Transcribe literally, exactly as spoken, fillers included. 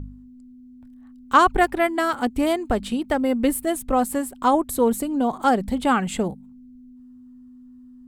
આ પ્રકરણના અધ્યયન પછી તમે બિઝનેસ પ્રોસેસ આઉટસોર્સિંગનો અર્થ જાણશો.